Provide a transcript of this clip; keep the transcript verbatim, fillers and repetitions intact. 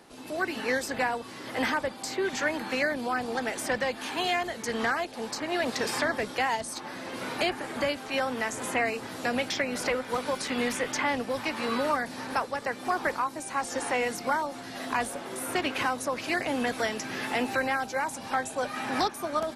forty years ago and have a two-drink beer and wine limit so they can deny continuing to serve a guest if they feel necessary. Now make sure you stay with Local two News at ten. We'll give you more about what their corporate office has to say as well as City Council here in Midland. And for now, Jurassic Park looks a little